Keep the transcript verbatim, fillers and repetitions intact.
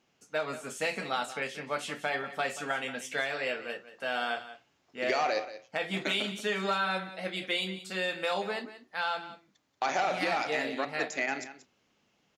that was the second last question. What's your favourite place to run in Australia? But uh, yeah, you got it. Have you been to um, Have you been to Melbourne? Um, I have, yeah. yeah, and run the Tans.